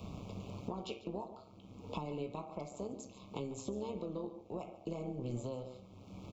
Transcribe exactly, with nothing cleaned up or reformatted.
Wajik Walk, Paya Lebar Crescent and Sungei Buloh Wetland Reserve.